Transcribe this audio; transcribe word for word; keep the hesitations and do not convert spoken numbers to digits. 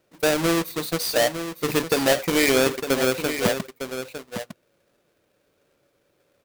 Fewn yr wythnos nesaf, felly dyma cyfeiriwyd ar gyfer y llyfrau.